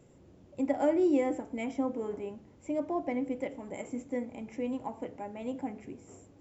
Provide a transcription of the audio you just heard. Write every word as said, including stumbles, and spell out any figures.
in the early years of national building Singapore benefited from the assistance and training offered by many countries